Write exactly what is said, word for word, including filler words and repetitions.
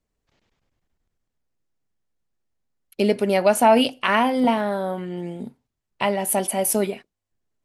Y le ponía wasabi a la, mm, a la salsa de soya.